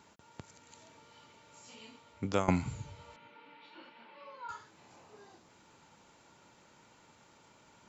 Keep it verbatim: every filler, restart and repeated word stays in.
дам